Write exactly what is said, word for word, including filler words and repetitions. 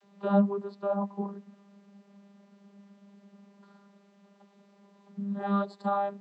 Down with the style chord. Now it's time.